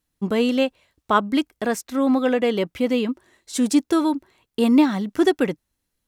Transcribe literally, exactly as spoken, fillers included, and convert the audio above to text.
മുംബൈയിലെ പബ്ലിക് റെസ്റ്റ്റൂമുകളുടെ ലഭ്യതയും ശുചിത്വവും എന്നെ അത്ഭുതപ്പെടു